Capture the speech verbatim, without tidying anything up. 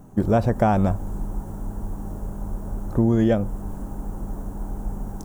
หยุดราชการนะรู้หรือยัง